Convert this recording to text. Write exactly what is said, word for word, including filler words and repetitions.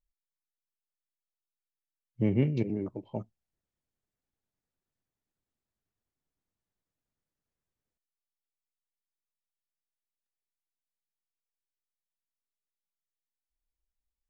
Mhm, je comprends.